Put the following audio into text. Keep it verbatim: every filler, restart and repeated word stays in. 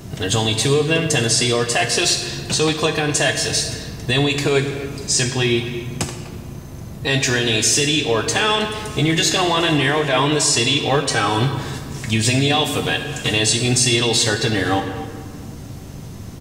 And there's only two of them, Tennessee or Texas, so we click on Texas. Then we could simply enter in a city or town, and you're just going to want to narrow down the city or town using the alphabet. And as you can see, it'll start to narrow